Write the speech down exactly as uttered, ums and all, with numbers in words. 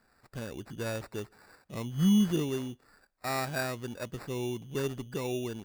parent with you guys, because um, usually I have an episode ready to go and